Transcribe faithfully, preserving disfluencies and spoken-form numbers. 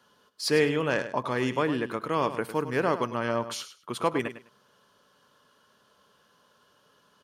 See ei ole aga ei vall ega kraav Reformierakonna jaoks, kus kabinet